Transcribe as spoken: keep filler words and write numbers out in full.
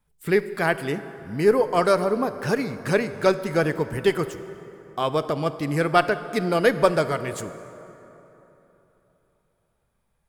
फ्लिपकार्टले मेरो अर्डरहरूमा घरिघरि गल्ती गरेको भेटेको छु। अब त म तिनीहरूबाट किन्न नै बन्द गर्नेछु।